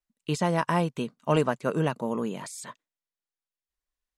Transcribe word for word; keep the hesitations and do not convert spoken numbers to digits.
Isä ja äiti olivat jo yläkouluiässä.